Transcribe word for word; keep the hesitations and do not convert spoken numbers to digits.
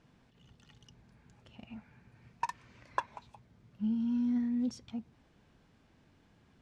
Okay. And I